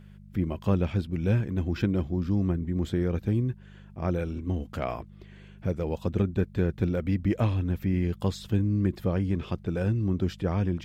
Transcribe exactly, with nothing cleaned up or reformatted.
فيما قال حزب الله إنه شن هجوما بمسيرتين على الموقع. هذا وقد ردت تل أبيب بأعنف قصف مدفعي حتى الآن منذ اشتعال